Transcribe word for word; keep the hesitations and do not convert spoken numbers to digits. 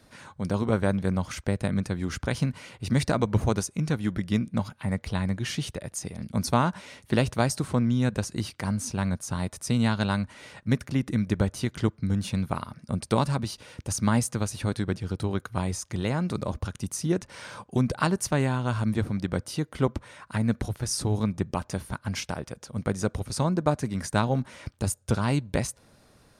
Und darüber werden wir noch später im Interview sprechen. Ich möchte aber, bevor das Interview beginnt, noch eine kleine Geschichte erzählen. Und zwar, vielleicht weißt du von mir, dass ich ganz lange Zeit, zehn Jahre lang, Mitglied im Debattierclub München war. Und dort habe ich das meiste, was ich heute über die Rhetorik weiß, gelernt und auch praktiziert. Und alle zwei Jahre haben wir vom Debattierclub eine Professorendebatte veranstaltet. Und bei dieser Professorendebatte ging es darum, dass drei Best